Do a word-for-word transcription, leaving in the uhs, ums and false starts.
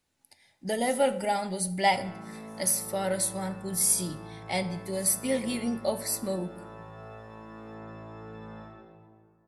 The level ground was black as far as one could see, and it was still giving off smoke.